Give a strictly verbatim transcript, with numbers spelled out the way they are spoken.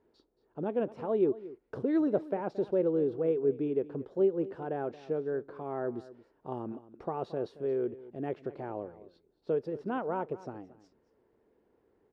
I'm not going to tell you. Clearly, the fastest way to lose weight would be to completely cut out sugar, carbs, um, processed food, and extra calories. So it's it's not rocket science.